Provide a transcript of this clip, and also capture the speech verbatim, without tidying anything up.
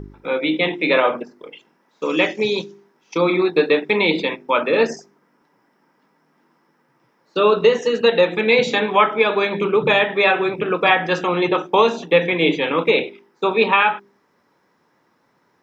uh, we can figure out this question. So let me show you the definition for this. So this is the definition. What we are going to look at, we are going to look at just only the first definition. Okay, so we have